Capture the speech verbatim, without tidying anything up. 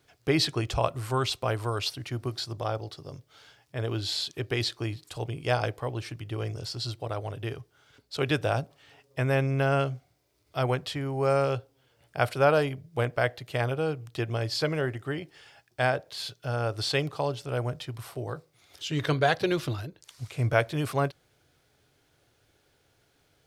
basically taught verse by verse through two books of the Bible to them. And it was, it basically told me, yeah, I probably should be doing this. This is what I want to do. So I did that. And then uh, I went to, uh, after that, I went back to Canada, did my seminary degree at uh, the same college that I went to before. So you come back to Newfoundland? I came back to Newfoundland.